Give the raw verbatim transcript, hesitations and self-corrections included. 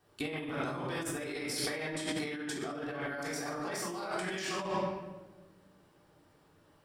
Gaming, but the hope is they expand to cater to other demographics and replace a lot of traditional